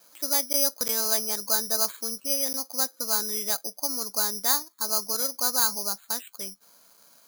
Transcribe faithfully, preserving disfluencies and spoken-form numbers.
bajyeyo kureba abanyarwanda bafungiyeyo no kubasobanurira uko mu Rwanda abagororwa baho bafashwe